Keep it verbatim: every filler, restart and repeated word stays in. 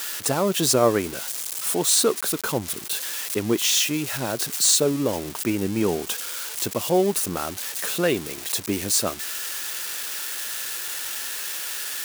Dowager Tsarina forsook the convent in which she had so long been immured, to behold the man claiming to be her son.